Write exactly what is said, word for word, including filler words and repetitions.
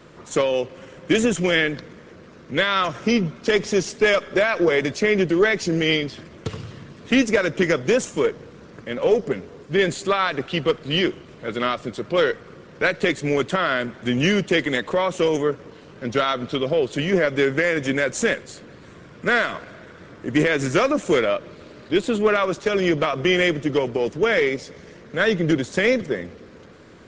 So this is when now he takes his step that way. To change of direction means he's got to pick up this foot and open, then slide to keep up to you as an offensive player. That takes more time than you taking that crossover and driving to the hole. So you have the advantage in that sense. Now, if he has his other foot up, this is what I was telling you about being able to go both ways. Now you can do the same thing.